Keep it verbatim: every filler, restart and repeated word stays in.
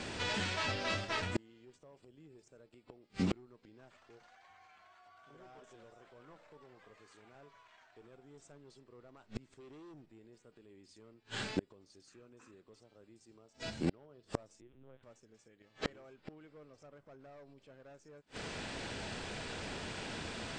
Y yo he estado feliz de estar aquí con Bruno Pinasco. Gracias, lo reconozco como profesional. Tener diez años un programa diferente en esta televisión de concesiones y de cosas rarísimas no es fácil. No es fácil, en serio. Pero el público nos ha respaldado, muchas gracias.